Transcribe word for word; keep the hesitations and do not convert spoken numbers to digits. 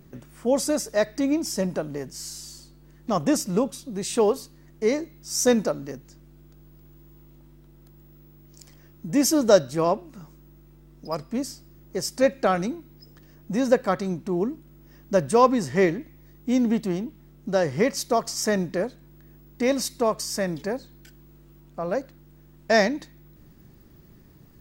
forces acting in center ledge. Now, this looks this shows a center ledge. This is the job workpiece, a straight turning. This is the cutting tool. The job is held in between the headstock center, tailstock center, all right, and